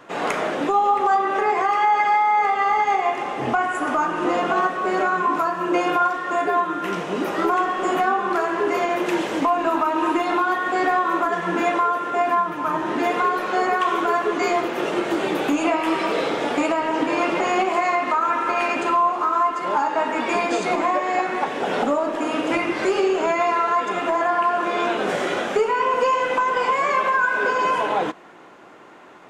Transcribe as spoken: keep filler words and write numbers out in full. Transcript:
वो मंत्र है बस वंदे मातरम, वंदे मातरम, मातरम वंदे, बोलो वंदे मातरम, वंदे मातरम, वंदे मातरम वंदे। तिरंगे पे है बांटे जो आज अलग देश है, रोती फिरती है आज धरा में, तिरंगे पर है बांटे।